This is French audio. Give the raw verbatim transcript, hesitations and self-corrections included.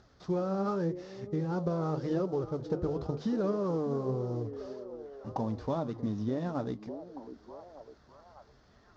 Soir et, et là bah rien, bon on a fait un petit apéro tranquille hein, euh... encore une fois avec Mézières, avec